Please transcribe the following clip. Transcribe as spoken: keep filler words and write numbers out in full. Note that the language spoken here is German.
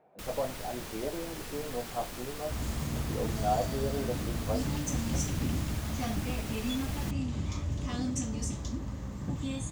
Ich habe auch nicht alle Serien gesehen, nur ein paar Filme. Die Originalserie, deswegen weiß ich nicht.